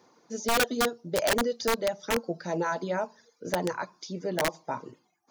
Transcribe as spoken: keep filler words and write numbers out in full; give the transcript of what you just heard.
Serie beendete der Franko-Kanadier seine aktive Laufbahn.